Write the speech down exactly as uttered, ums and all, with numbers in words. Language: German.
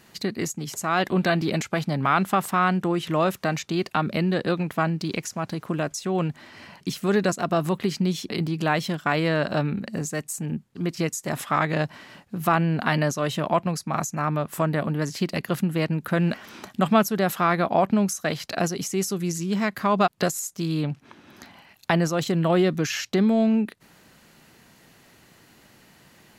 ist, nicht zahlt und dann die entsprechenden Mahnverfahren durchläuft, dann steht am Ende irgendwann die Exmatrikulation. Ich würde das aber wirklich nicht in die gleiche Reihe ähm, setzen mit jetzt der Frage, wann eine solche Ordnungsmaßnahme von der Universität ergriffen werden können. Nochmal zu der Frage Ordnungsrecht. Also ich sehe es so wie Sie, Herr Kauber, dass die eine solche neue Bestimmung